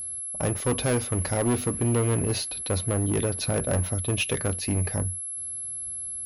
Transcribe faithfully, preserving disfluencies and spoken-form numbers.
Ein Vorteil von Kabelverbindungen ist, dass man jederzeit einfach den Stecker ziehen kann.